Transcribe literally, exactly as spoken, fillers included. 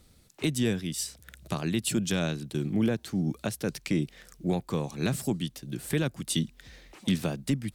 Eddie Harris par l'Ethio Jazz de Mulatu Astatke ou encore l'Afrobeat de Fela Kuti, il va débuter